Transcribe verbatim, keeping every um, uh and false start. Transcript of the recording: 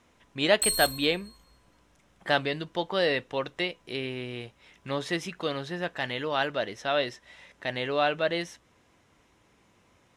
Mira que también, cambiando un poco de deporte, eh, no sé si conoces a Canelo Álvarez, ¿sabes? Canelo Álvarez